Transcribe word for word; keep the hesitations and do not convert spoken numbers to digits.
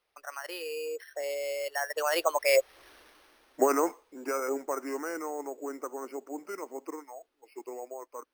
contra Madrid, eh, el Atlético de Madrid como que... Bueno, ya es un partido menos, no cuenta con esos puntos y nosotros no, nosotros vamos al partido